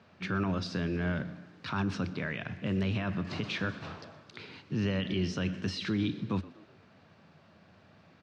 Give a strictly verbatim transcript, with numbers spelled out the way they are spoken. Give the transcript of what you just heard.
journalists in a conflict area, and they have a picture that is like the street before